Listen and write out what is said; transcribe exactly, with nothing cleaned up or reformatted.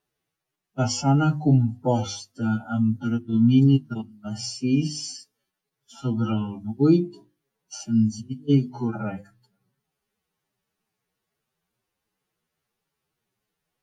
Façana composta amb predomini del massís sobre el buit, senzilla i correcta.